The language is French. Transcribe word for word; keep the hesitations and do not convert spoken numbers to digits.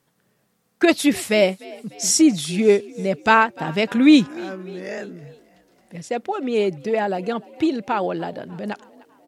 que tu fais si Dieu n'est pas avec lui? Amen. Verset premier et deux, à la gagne pile parole là-dedans.